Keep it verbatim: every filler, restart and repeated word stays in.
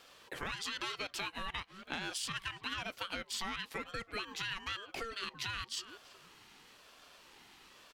Crazy David Tagwood, uh, second beautiful outside from Edwin G. and then Colin Jets.